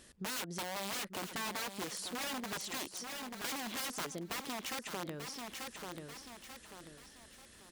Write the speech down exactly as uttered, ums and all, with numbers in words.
Mobs in New York and Philadelphia swarmed the streets, burning houses and breaking church windows.